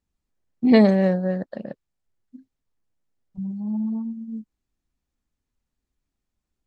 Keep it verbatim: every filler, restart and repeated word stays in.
へえ。うーん。